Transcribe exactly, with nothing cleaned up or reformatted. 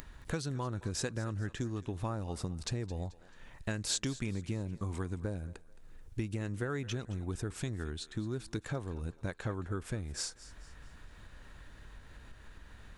Cousin Monica set down her two little vials on the table, and stooping again over the bed, began very gently with her fingers to lift the coverlet that covered her face.